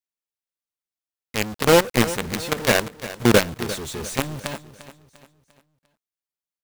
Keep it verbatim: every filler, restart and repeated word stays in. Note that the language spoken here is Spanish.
Entró en servicio real durante sus sesenta